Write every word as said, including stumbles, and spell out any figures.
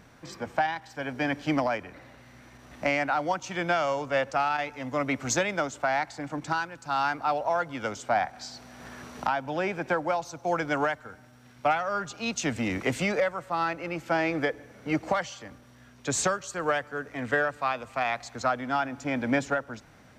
the facts that have been accumulated. And I want you to know that I am going to be presenting those facts, and from time to time I will argue those facts. I believe that they're well supported in the record. But I urge each of you, if you ever find anything that you question, to search the record and verify the facts, because I do not intend to misrepresent.